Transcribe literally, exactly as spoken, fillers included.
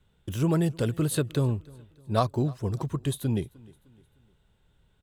గిర్రుమనే తలుపుల శబ్దం నాకు వణుకు పుట్టిస్తుంది.